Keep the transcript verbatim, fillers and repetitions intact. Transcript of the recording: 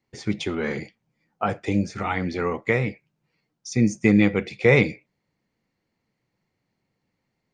Switch away. I think rhymes are okay, since they never decay.